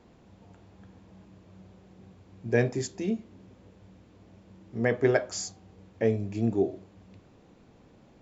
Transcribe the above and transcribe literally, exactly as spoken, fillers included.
Dentiste, Mepilex and Gingko